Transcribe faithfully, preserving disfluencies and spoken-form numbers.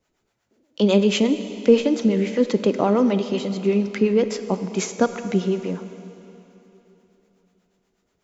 In addition, patients may refuse to take oral medications during periods of disturbed behavior.